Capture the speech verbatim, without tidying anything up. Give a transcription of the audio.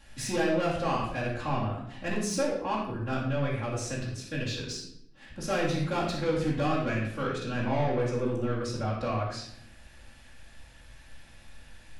You see, I left off at a comma, and it's so awkward not knowing how the sentence finishes. Besides, you've got to go through Dogland first, and I'm always a little nervous about dogs.